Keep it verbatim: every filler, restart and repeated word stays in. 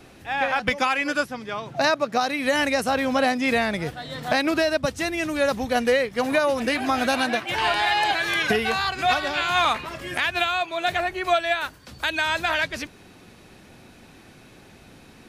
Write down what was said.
ਬਿਕਾਰੀ ਨੂੰ ਤਾਂ ਸਮਝਾਓ। ਇਹ ਬਿਕਾਰੀ ਰਹਿਣਗੇ ਸਾਰੀ ਉਮਰ ਇੰਝ ਹੀ ਰਹਿਣਗੇ। ਇਹਨੂੰ ਤੇ ਇਹਦੇ ਬੱਚੇ ਨਹੀਂ ਇਹਨੂੰ ਜਿਹੜਾ ਫੂ ਕਹਿੰਦੇ, ਕਿਉਂਕਿ ਉਹ ਹੁੰਦੇ ਹੀ ਮੰਗਦਾ ਰਹਿੰਦਾ। ਠੀਕ ਹੈ ਇਧਰ ਆਓ, ਮੋਲਾ ਕਹਿੰਦਾ ਕੀ ਬੋਲਿਆ ਨਾਲ ਨਾ ਸਾਡਾ ਕਿਸੇ